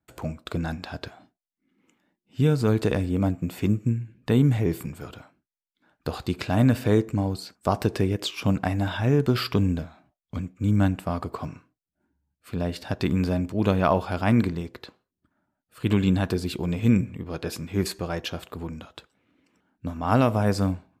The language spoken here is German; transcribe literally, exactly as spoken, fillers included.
Punkt genannt hatte. Hier sollte er jemanden finden, der ihm helfen würde. Doch die kleine Feldmaus wartete jetzt schon eine halbe Stunde und niemand war gekommen. Vielleicht hatte ihn sein Bruder ja auch hereingelegt. Fridolin hatte sich ohnehin über dessen Hilfsbereitschaft gewundert. Normalerweise